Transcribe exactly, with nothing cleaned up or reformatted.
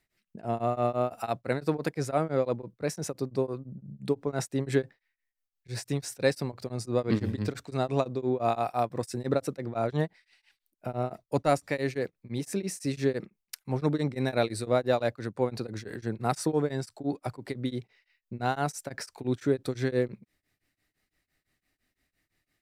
A a pre mňa to bolo také zaujímavé, lebo presne sa to do dopĺňa s tým, že že s tým stresom, o ktorom sa bavili, že byť Mhm. trošku s nadhľadou a a proste nebrať sa tak vážne. A otázka je, že myslíš si, že možno budem generalizovať, ale akože poviem to tak, že že na Slovensku ako keby nás tak skľučuje to, že